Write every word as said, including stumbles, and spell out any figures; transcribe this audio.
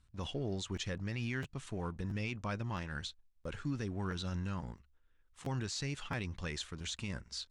the holes, which had many years before been made by the miners, but who they were is unknown, formed a safe hiding place for their skins.